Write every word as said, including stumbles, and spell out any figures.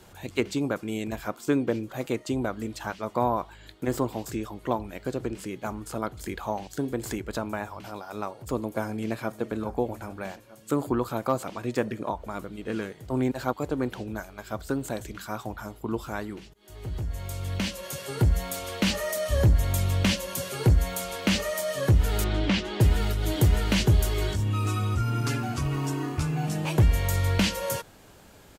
แพคเกจจิ้งแบบนี้นะครับซึ่งเป็นแพคเกจจิ้งแบบลิ้นชักแล้วก็ในส่วนของสีของกล่องเนี่ยก็จะเป็นสีดำสลับสีทองซึ่งเป็นสีประจำแบรนด์ของทางร้านเราส่วนตรงกลางนี้นะครับจะเป็นโลโก้ของทางแบรนด์ซึ่งคุณลูกค้าก็สามารถที่จะดึงออกมาแบบนี้ได้เลยตรงนี้นะครับก็จะเป็นถุงหนังนะครับซึ่งใส่สินค้าของทางคุณลูกค้าอยู่